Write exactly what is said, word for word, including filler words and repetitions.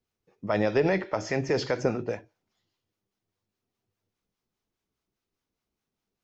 Baina denek pazientzia eskatzen dute.